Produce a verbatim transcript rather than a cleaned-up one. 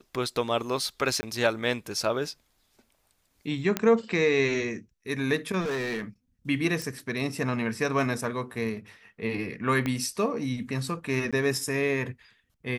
pues tomarlos presencialmente, ¿sabes? Y yo creo que el hecho de vivir esa experiencia en la universidad, bueno, es algo que eh, lo he visto y pienso que debe ser